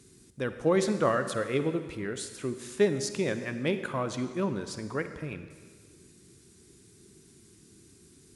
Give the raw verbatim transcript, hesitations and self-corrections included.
Their poison darts are able to pierce through thin skin and may cause you illness and great pain.